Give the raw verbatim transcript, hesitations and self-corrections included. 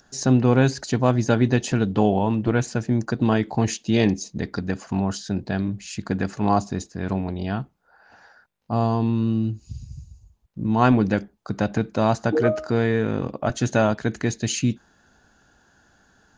să-mi doresc ceva vis-a-vis de cele două. Îmi doresc să fim cât mai conștienți de cât de frumoși suntem și cât de frumoasă este România. Um, mai mult decât atât, asta cred că acesta cred că este și